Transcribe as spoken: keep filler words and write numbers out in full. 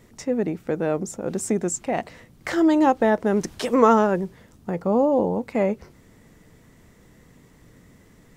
activity for them. So to see this cat coming up at them to give them a hug, like, oh, okay.